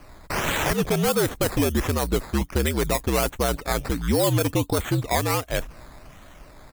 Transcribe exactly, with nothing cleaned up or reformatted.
And it's another special edition of the free clinic where Doctor Raj plans answer your medical questions on our F